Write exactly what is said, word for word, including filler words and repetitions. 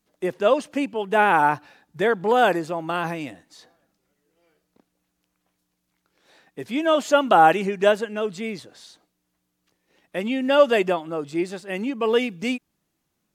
if those people die, their blood is on my hands. If you know somebody who doesn't know Jesus, and you know they don't know Jesus, and you believe deep